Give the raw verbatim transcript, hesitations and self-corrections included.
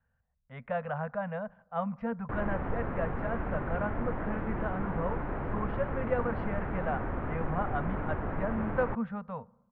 एका ग्राहकानं आमच्या दुकानातल्या त्याच्या सकारात्मक खरेदीचा अनुभव सोशल मीडियावर शेअर केला तेव्हा आम्ही अत्यंत खुश होतो.